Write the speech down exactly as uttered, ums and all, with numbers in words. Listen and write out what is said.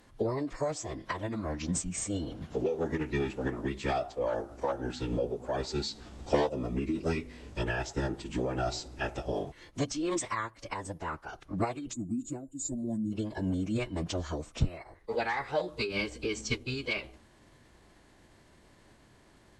or in person at an emergency scene. But what we're going to do is we're going to reach out to our partners in mobile crisis, call them immediately, and ask them to join us at the home. The teams act as a backup, ready to reach out to someone needing immediate mental health care. What our hope is, is to be that